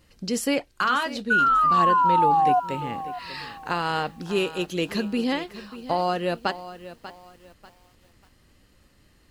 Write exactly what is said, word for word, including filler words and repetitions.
जिसे आज भी भारत में लोग देखते हैं। आ, ये एक लेखक भी हैं और